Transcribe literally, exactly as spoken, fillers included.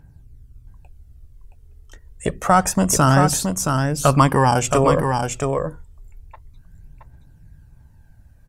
The approximate, the size, approximate size of my garage door. Of my garage door.